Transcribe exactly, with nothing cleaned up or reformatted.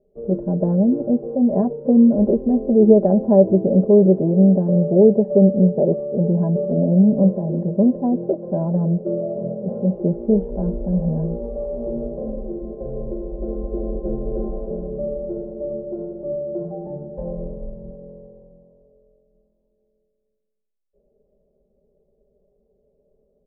Petra Barron, ich bin Ärztin und ich möchte dir hier ganzheitliche Impulse geben, dein Wohlbefinden selbst in die Hand zu nehmen und deine Gesundheit zu fördern. Ich wünsche dir viel Spaß beim Hören.